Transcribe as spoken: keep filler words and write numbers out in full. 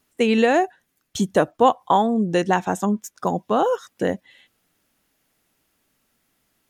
t'es là, pis t'as pas honte de la façon que tu te comportes,